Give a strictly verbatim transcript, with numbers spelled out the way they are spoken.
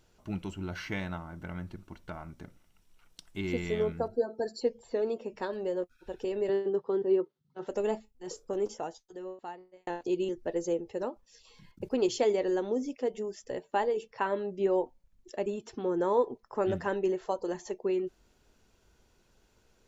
appunto sulla scena è veramente importante. Sì, sono E proprio percezioni che cambiano, perché io mi rendo conto, io la fotografia adesso con i social devo fare i reel per esempio, no? E quindi scegliere la musica giusta e fare il cambio ritmo, no? Quando mm, cambi le foto, la sequenza